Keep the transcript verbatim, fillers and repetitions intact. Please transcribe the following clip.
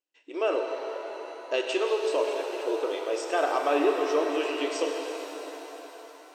E, mano, é, tirando o Ubisoft, né, que falou também, mas, cara, a maioria dos jogos hoje em dia que são